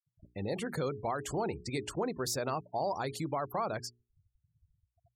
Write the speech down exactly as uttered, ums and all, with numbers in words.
and enter code B A R twenty to get twenty percent off all I Q Bar products